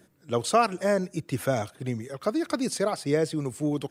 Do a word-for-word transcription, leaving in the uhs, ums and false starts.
لو صار الآن اتفاق، القضية قضية صراع سياسي ونفوذ